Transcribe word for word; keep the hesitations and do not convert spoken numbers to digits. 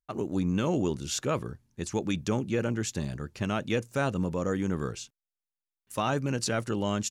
Not what we know we'll discover, it's what we don't yet understand or cannot yet fathom about our universe. Five minutes after launch,